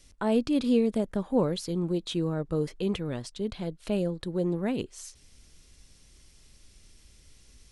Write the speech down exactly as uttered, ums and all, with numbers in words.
I did hear that the horse in which you are both interested had failed to win the race.